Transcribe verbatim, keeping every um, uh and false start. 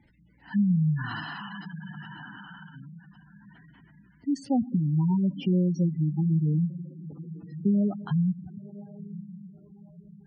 Just let the molecules of your body fill up